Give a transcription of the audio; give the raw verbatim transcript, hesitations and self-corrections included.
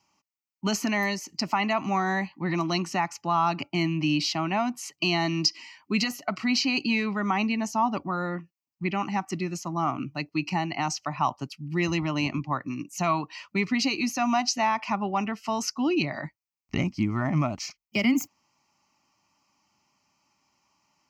Listeners, to find out more, we're going to link Zach's blog in the show notes. And we just appreciate you reminding us all that we're, we don't have to do this alone. Like, we can ask for help. That's really, really important. So we appreciate you so much, Zach. Have a wonderful school year. Thank you very much. Get inspired.